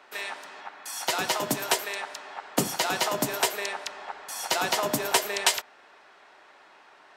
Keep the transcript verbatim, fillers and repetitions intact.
Lights off, just clear. Lights off, just clear.